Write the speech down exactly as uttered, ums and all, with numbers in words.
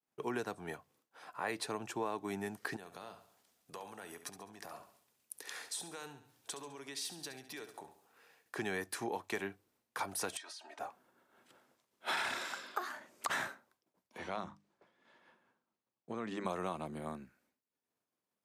올려다보며 아이처럼 좋아하고 있는 그녀가 너무나 예쁜 겁니다. 순간 저도 모르게 심장이 뛰었고 그녀의 두 어깨를 감싸주었습니다. 내가 오늘 이 말을 안 하면